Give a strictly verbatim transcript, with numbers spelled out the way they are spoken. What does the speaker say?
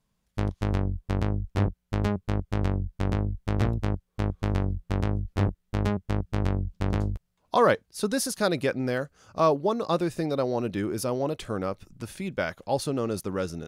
All right, so this is kind of getting there. Uh, one other thing that I want to do is I want to turn up the feedback, also known as the resonance.